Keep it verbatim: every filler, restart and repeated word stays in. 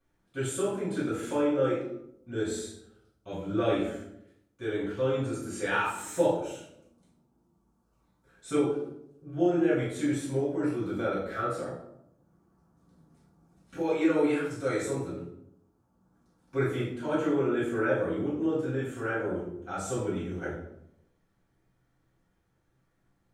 There's something to the finiteness of life that inclines us to say, ah, fuck it. So, one in every two smokers will develop cancer. But, you know, you have to die of something. But if you thought you were going to live forever, you wouldn't want to live forever as somebody who had